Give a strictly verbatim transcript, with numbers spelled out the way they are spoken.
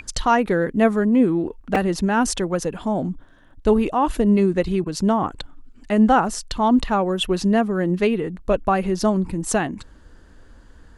Tiger never knew that his master was at home, though he often knew that he was not, and thus Tom Towers was never invaded but by his own consent.